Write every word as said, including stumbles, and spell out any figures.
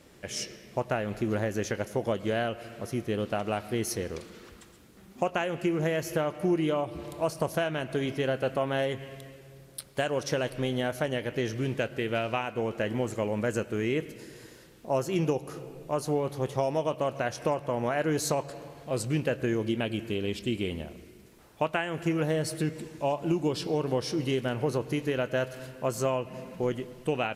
hatályon kívül helyezéseket fogadja el az ítélőtáblák részéről. Hatályon kívül helyezte a kúria azt a felmentő ítéletet, amely terrorcselekménnyel, fenyegetés büntettével vádolt egy mozgalom vezetőjét. Az indok az volt, hogy ha a magatartás tartalma erőszak, az büntetőjogi megítélést igényel. Hatályon kívül helyeztük a Lugos orvos ügyében hozott ítéletet azzal, hogy tovább